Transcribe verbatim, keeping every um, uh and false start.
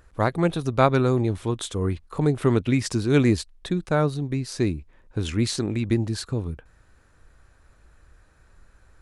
Fragment of the Babylonian flood story, coming from at least as early as two thousand B C, has recently been discovered.